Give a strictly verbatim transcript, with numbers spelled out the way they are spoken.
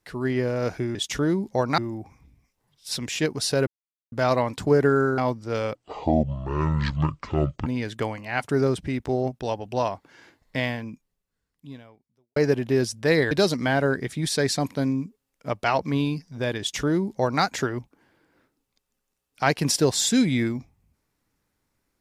Korea who is true or not. Some shit was said about on Twitter, how the whole management company is going after those people, blah, blah, blah. And, you know, the way that it is there, it doesn't matter if you say something about me that is true or not true. I can still sue you